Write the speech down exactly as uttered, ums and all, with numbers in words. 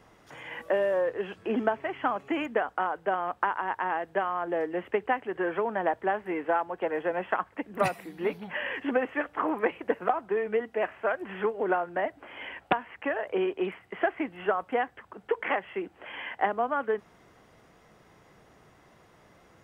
Euh, il m'a fait chanter dans, dans, à, à, dans le, le spectacle de Jaune à la Place des Arts, moi qui n'avais jamais chanté devant le public. Je me suis retrouvée devant deux mille personnes du jour au lendemain parce que, et, et ça c'est du Jean-Pierre tout, tout craché, à un moment donné,